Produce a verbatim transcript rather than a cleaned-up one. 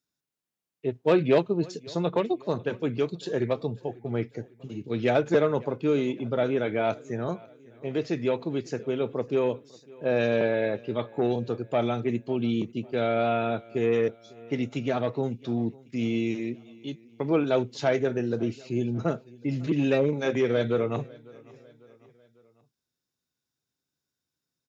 E poi Djokovic son d'accordo con te, poi Djokovic è arrivato un po' come il cattivo, gli altri erano proprio i i bravi ragazzi, no, e invece Djokovic è quello proprio, ehm, che va contro, che parla anche di politica, che che litigava con tutti, i proprio l'outsider del dei film, il villain direbbero, no?